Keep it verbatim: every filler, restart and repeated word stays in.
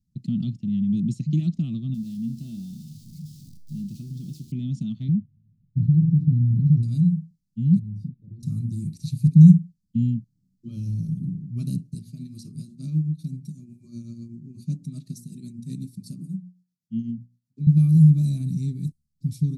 كمان اكتر يعني. بس احكي لي اكتر على غانا ده. يعني انت دخلت مسابقات في الكليه مثلا او حاجه؟ دخلت في المدرسه زمان، كانت في مدرسه عندي اكتشفتني امم وبدات تدخلني مسابقات بقى، وكنت وخدت مركز تقريبا تاني في مسابقه، امم ومن بعدها بقى يعني ايه بقيت مشهور